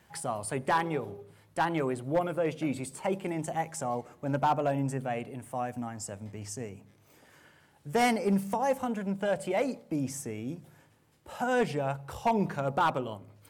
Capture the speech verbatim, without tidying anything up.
exile. So Daniel, Daniel is one of those Jews who's taken into exile when the Babylonians invade in five ninety-seven B C. Then in five thirty-eight B C, Persia conquer Babylon.